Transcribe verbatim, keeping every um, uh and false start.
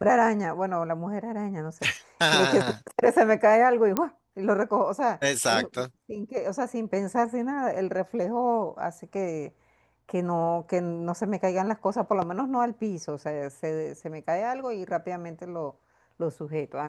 Hombre araña, bueno, la mujer araña, no sé. Que, que se se me cae algo y, ¡guau! Y lo recojo, o sea, el- Exacto. sin que, o sea, sin pensar, sin nada, el reflejo hace que, que no, que no se me caigan las cosas, por lo menos no al piso, o sea, se, se me cae algo y rápidamente lo, lo sujeto.